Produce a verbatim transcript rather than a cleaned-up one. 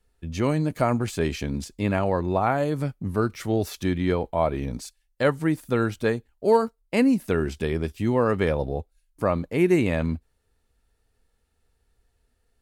Join the conversations in our live virtual studio audience every Thursday or any Thursday that you are available from eight a.m.